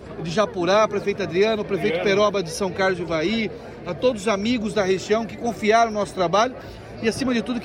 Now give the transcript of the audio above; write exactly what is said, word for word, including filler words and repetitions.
de Japurá, prefeito Adriano, prefeito é. Peroba de São Carlos do Ivaí, a todos os amigos da região que confiaram no nosso trabalho e, acima de tudo,